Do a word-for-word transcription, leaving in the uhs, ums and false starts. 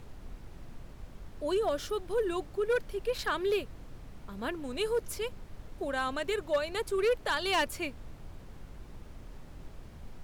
ওই অসভ্য লোকগুলোর থেকে সামলে। আমার মনে হচ্ছে ওরা আমাদের গয়না চুরির তালে আছে।